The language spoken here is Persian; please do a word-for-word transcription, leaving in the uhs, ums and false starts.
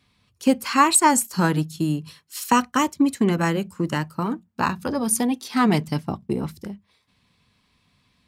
که ترس از تاریکی فقط میتونه برای کودکان و افراد با سن کم اتفاق بیفته.